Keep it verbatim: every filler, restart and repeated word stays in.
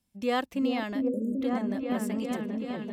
വിദ്യാർത്ഥിനിയാണ് റ്റു നിന്ന് പ്രസംഗിച്ചത്.